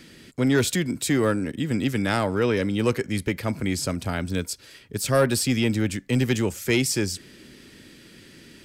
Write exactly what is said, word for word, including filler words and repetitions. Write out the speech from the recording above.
When you're a student too, or even even now, really, I mean, you look at these big companies sometimes, and it's it's hard to see the individual individual faces.